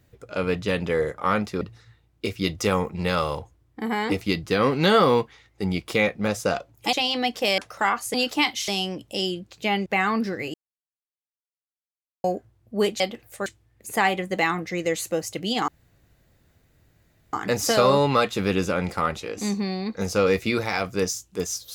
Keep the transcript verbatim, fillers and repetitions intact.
of a gender onto it if you don't know. Uh-huh. If you don't know, then you can't mess up. Shame a kid crossing. You can't shame a gender boundary. Which side of the boundary they're supposed to be on. And so, so much of it is unconscious. Mm-hmm. And so if you have this this